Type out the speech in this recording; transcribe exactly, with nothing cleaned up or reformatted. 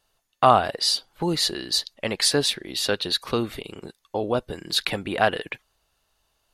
Eyes, voices, and accessories such as clothing or weapons can be added.